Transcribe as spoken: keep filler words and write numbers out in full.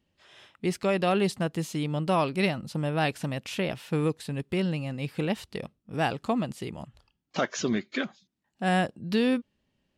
Vi ska idag lyssna till Simon Dahlgren som är verksamhetschef för vuxenutbildningen i Skellefteå. Välkommen Simon. Tack så mycket. Du